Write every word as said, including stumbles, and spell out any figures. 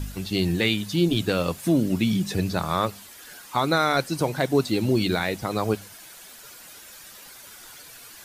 请累积你的复利成长。好，那自从开播节目以来，常常会